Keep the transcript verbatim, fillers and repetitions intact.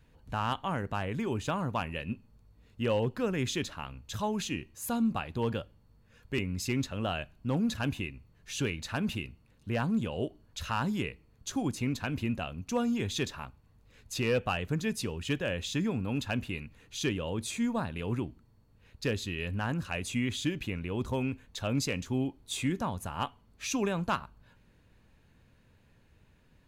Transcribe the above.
达二百六十二万人，有各类市场、超市三百多个，并形成了农产品、水产品、粮油、茶叶、畜禽产品等专业市场，且 百分之九十 的食用农产品是由区外流入，这使南海区食品流通呈现出渠道杂、数量大、